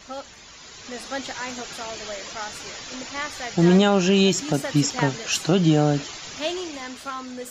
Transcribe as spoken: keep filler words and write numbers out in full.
hook. There's a bunch of eye hooks all the way across here. In the past, I've У меня уже есть подписка. Что делать?